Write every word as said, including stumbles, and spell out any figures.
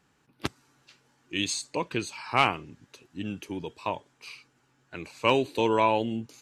He stuck his hand into the pouch and felt around